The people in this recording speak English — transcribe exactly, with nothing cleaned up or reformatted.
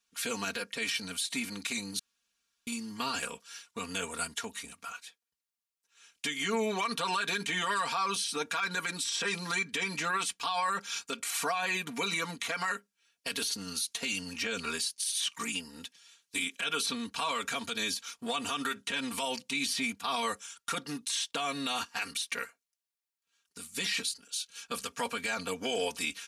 film adaptation of Stephen King's Green Mile will know what I'm talking about. Do you want to let into your house the kind of insanely dangerous power that fried William Kemmer? Edison's tame journalists screamed. The Edison Power Company's one hundred ten volt D C power couldn't stun a hamster. The viciousness of the propaganda war, the